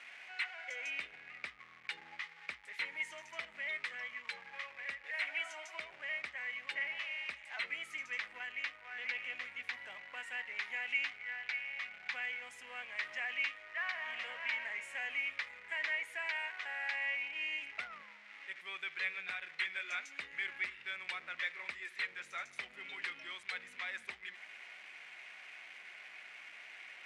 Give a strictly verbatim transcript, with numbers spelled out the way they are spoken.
They see me so far better you. They see me so far better you. Abisi wekwali, me make me difuka pasa de yali. Bayo suanga jali, ilobi na isali, na isai. Ik wilde brengen naar het binnenland. Meer weten, want haar background die is interessant. Zoveel mooie girls, maar die smile is ook niet.